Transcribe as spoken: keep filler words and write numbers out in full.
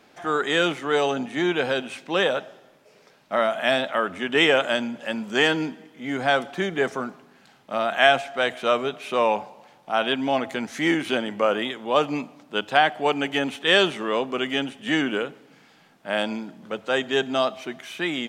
After Israel and Judah had split, or, and, or Judea, and, and then you have two different uh, aspects of it, so I didn't want to confuse anybody. It wasn't, the attack wasn't against Israel, but against Judah, and but they did not succeed.